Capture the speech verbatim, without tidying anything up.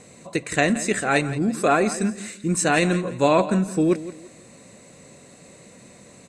kennt sich ein Hufeisen in seinem Wagen vor